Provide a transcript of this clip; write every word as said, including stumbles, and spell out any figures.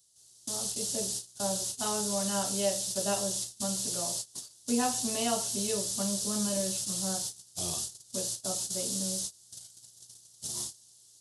Well, she said uh, the power's worn out yet, but that was months ago. We have some mail for you. One, one letter is from her. Oh. With up-to-date news.